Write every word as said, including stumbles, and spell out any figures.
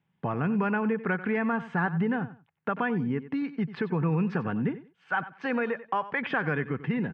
पलङ बनाउने प्रक्रियामा साथ दिन तपाईँ यति इच्छुक हुनुहुन्छ भन्ने साँच्चै मैले अपेक्षा गरेको थिइनँ।